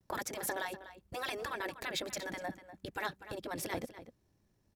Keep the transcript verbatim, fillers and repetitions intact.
കുറച്ച് ദിവസങ്ങളായി നിങ്ങൾ എന്തുകൊണ്ടാണ് ഇത്ര വിഷമിച്ചിരുന്നതെന്ന് ഇപ്പോഴാ എനിക്ക് മനസ്സിലായത്.